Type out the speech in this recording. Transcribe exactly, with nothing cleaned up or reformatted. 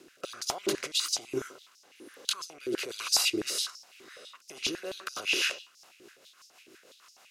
Alexandre Augustine, Tori Michael Smith et Janelle Parrish.